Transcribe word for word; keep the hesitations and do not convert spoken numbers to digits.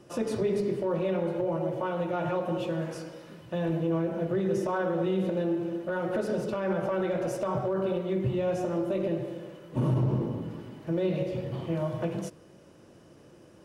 Six weeks before Hannah was born, we finally got health insurance. And, you know, I, I breathed a sigh of relief, and then around Christmas time, I finally got to stop working at U P S, and I'm thinking, I made it, you know, I can